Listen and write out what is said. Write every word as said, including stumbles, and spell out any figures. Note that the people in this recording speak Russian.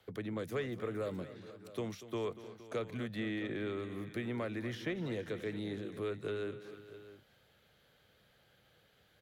понимаю, твоей программы в том, что как люди э, принимали решения, как они... Э,